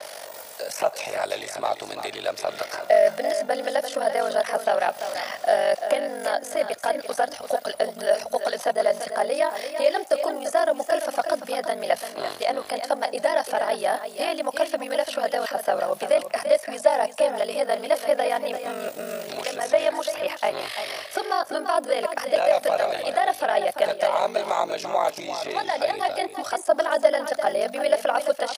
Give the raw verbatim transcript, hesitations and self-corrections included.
سطحي على اللي سمعته من دليل مصدق. بالنسبة لملف شهداء وجرحى الثورة، كان سابقا وزارة حقوق حقوق الإنسان الانتقالية هي لم تكن وزارة مكلفة فقط بهذا الملف، لأنه كانت فما إدارة فرعية هي اللي مكلفة بملف شهداء وجرحى الثورة، وبذلك أحداث وزارة كاملة لهذا الملف هذا يعني هذا مش صحيح. ثم من بعد ذلك أحداث إدارة فرعية كانت تتعامل مع مجموعة لجان، لأنها كانت مخصصة بالعدالة الانتقالية بملف العفو التشريعي.